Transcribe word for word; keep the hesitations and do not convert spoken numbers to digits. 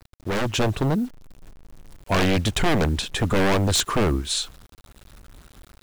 Well, gentlemen, are you determined to go on this cruise?